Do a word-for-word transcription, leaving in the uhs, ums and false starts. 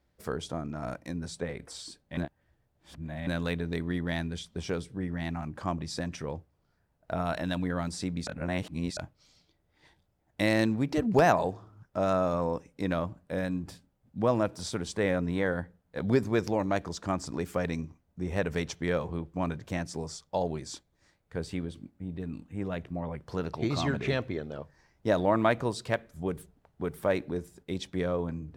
first on uh, in the States, and, and then later they reran the, the shows reran on Comedy Central, uh, and then we were on C B C, and we did well, uh, you know, and well enough to sort of stay on the air with with Lorne Michaels constantly fighting the head of H B O, who wanted to cancel us always, because he was he didn't he liked more like political. He's comedy. Your champion, though. Yeah, Lorne Michaels kept would would fight with H B O and